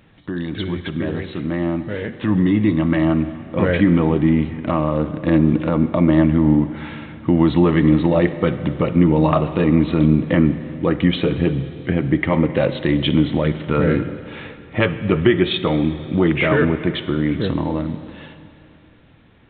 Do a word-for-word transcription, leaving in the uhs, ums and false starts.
experience through with the, the medicine man, right. through meeting a man of right. humility uh, and um, a man who who was living his life, but but knew a lot of things, and, and like you said, had had become at that stage in his life the right. had the biggest stone weighed sure. down with experience sure. and all that.